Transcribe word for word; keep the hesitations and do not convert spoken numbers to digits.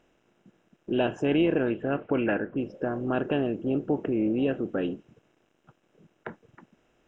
La serie realizada por la artista marca en el tiempo que vivía su país.